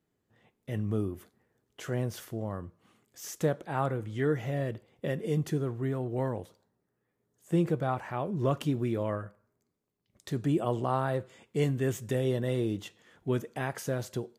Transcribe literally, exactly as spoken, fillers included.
and move, transform, step out of your head and into the real world. Think about how lucky we are to be alive in this day and age with access to